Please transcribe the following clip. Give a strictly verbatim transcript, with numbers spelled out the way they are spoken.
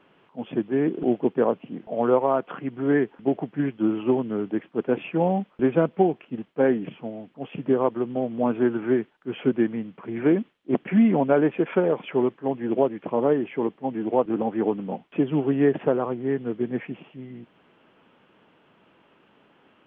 concédées aux coopératives. On leur a attribué beaucoup plus de zones d'exploitation. Les impôts qu'ils payent sont considérablement moins élevés que ceux des mines privées. Et puis, on a laissé faire sur le plan du droit du travail et sur le plan du droit de l'environnement. Ces ouvriers salariés ne bénéficient